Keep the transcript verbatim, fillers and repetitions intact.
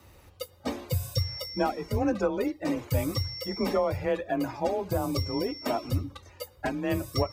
Now, if you want to delete anything, you can go ahead and hold down the delete button, and then what